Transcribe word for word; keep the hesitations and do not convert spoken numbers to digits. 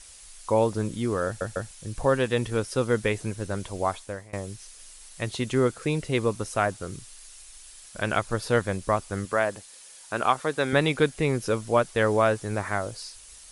gold and ewer, and poured it into a silver basin for them to wash their hands. And she drew a clean table beside them. An upper servant brought them bread, and offered them many good things of what there was in the house.